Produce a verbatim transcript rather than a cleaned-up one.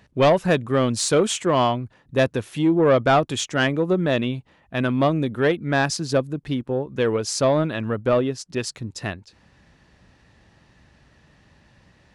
Wealth had grown so strong that the few were about to strangle the many, and among the great masses of the people there was sullen and rebellious discontent.